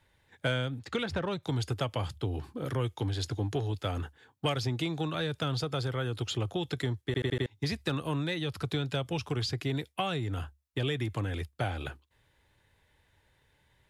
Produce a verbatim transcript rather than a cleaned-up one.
Kyllä sitä roikkumista tapahtuu, roikkumisesta kun puhutaan, varsinkin kun ajetaan sataisen rajoituksella kuusikymmentä. Ja sitten on ne, jotka työntää puskurissa kiinni aina ja ledipaneelit päällä.